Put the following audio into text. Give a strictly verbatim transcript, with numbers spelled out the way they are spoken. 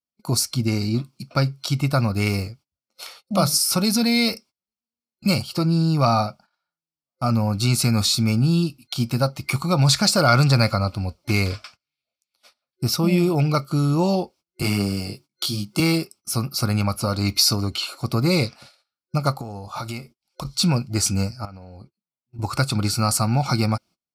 構好きでい、いっぱい聞いてたので、やっぱそれぞれ、ね、人には、あの、人生の節目に聴いてたって曲がもしかしたらあるんじゃないかなと思って、でそういう音楽を、えー、聴いて、そ、それにまつわるエピソードを聞くことで、なんかこう、励、こっちもですね、あの、僕たちもリスナーさんも励ま